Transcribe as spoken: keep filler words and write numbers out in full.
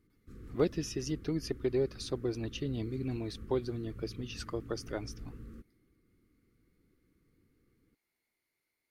В этой связи Турция придает особое значение мирному использованию космического пространства.